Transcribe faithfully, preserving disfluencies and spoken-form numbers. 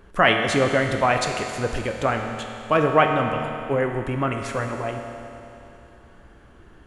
Pray, as you are going to buy a ticket for the Piggot Diamond, buy the right number, or it will be money thrown away.